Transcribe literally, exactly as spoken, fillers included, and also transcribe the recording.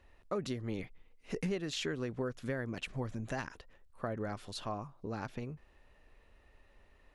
"Oh, dear me, it is surely worth very much more than that," cried Raffles Haw, laughing.